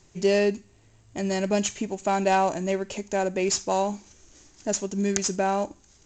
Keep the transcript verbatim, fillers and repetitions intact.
did, and then a bunch of people found out and they were kicked out of baseball. That's what the movie's about.